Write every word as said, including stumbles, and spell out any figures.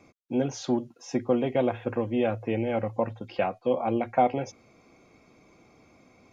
Nel sud si collega la ferrovia Atene-Aeroporto Kiato alla Carnes.